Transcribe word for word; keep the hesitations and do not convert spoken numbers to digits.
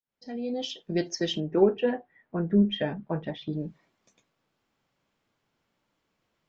Italienisch wird zwischen Doge und Duce unterschieden.